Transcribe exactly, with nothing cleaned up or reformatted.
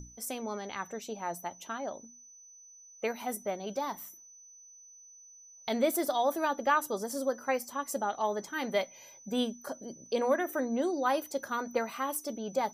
the same woman after she has that child. There has been a death. And this is all throughout the Gospels. This is what Christ talks about all the time, that the in order for new life to come, there has to be death.